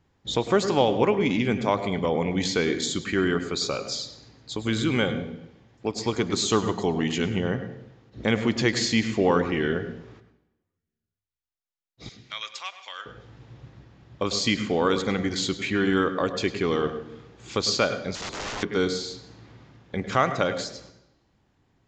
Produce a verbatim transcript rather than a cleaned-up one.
So first of all, what are we even talking about when we say superior facets? So if we zoom in, let's look at the cervical region here. And if we take C four here, now the top part of C four is going to be the superior articular facet. And so look at this in context,